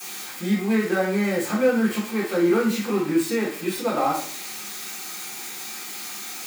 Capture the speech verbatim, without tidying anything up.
이 부회장의 사면을 촉구했다 이런 식으로 뉴스에 뉴스가 나왔.